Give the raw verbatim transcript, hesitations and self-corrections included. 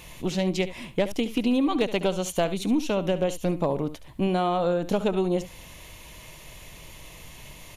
w urzędzie. Ja w tej chwili nie mogę tego zostawić, muszę odebrać ten poród. No, trochę był nie...